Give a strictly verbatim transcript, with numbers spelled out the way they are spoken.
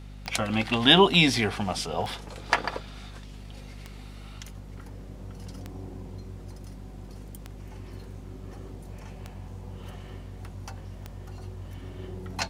Try to make it a little easier for myself.